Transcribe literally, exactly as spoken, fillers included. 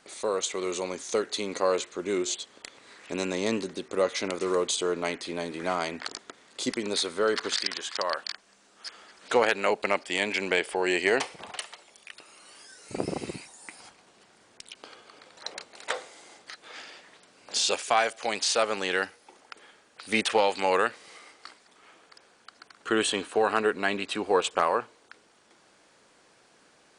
first, where there was only thirteen cars produced, and then they ended the production of the Roadster in nineteen ninety-nine, keeping this a very prestigious car. Go ahead and open up the engine bay for you here. This is a five point seven liter V twelve motor, producing four hundred ninety-two horsepower.